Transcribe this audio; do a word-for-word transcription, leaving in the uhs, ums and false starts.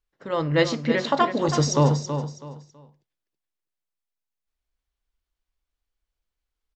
그런 레시피를 찾아보고 있었어.